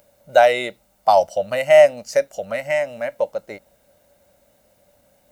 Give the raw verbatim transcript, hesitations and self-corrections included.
ไดเป่าผมให้แห้งเช็ดผมให้แห้งไหมปกติ